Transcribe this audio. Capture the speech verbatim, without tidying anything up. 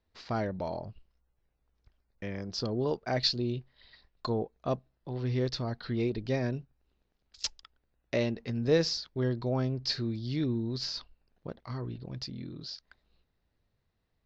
fireball. And so we'll actually go up over here to our create again, and in this we're going to use, what are we going to use?